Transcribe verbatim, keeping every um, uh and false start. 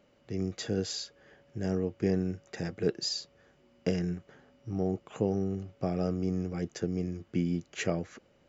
Dentiste Neurobion Tablets and Mecobalamin Vitamin B twelve